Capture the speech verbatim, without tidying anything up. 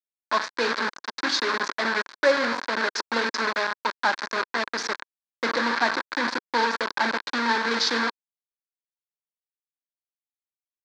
of state institutions and refrain from exploiting them for partisan purposes. The democratic principles that underpin our nation